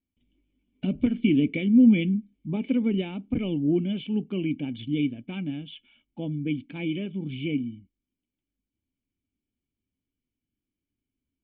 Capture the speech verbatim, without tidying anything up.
A partir d'aquell moment va treballar per algunes localitats lleidatanes com Bellcaire d'Urgell.